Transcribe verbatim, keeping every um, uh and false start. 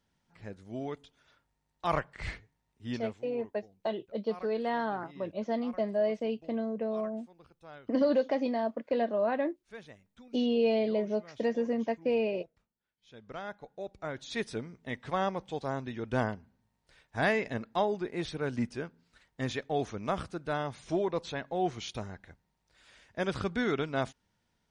Het woord ark hier O sea naar que voren pues komt. al- De yo ark tuve van de la, bueno, Heer, esa de ark Nintendo van het D S I que no verbond, ark duró, van de no getuigenis. duró casi nada porque la robaron. Vers één. Toen Y stonden el Xbox Jozua's trescientos sesenta volks vroeg que, op. Zij braken op uit Sittim en kwamen tot aan de Jordaan. Hij en al de Israëlieten, en zij overnachten daar voordat zij overstaken. En het gebeurde na